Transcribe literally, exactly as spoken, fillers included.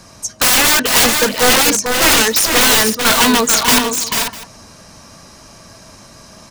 I heard as the boys' prayers ran for almost half